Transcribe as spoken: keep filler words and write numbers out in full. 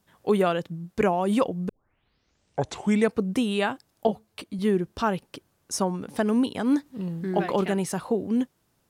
och gör ett bra jobb. Att skilja på det och djurpark som fenomen mm. och verkligen. Organisation